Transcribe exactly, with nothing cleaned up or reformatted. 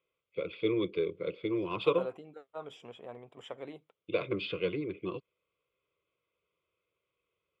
في ألفين وت في ألفين ستة وعشرة. وتلاتين ده مش مش يعني أنتم مش شغالين؟ لأ إحنا مش شغالين، إحنا أص